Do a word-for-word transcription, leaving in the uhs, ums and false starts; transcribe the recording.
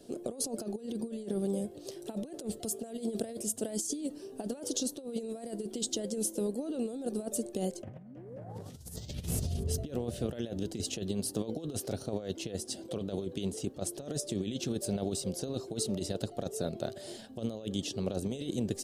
Росалкоголь регулирования. Об этом в постановлении правительства России от двадцать шестого января две тысячи одиннадцатого года номер двадцать пять. С первого февраля две тысячи одиннадцатого года страховая часть трудовой пенсии по старости увеличивается на восемь целых восемь десятых процента. В аналогичном размере индексация